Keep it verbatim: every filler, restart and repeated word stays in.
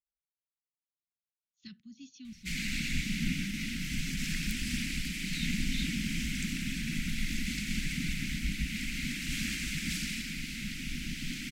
Sa position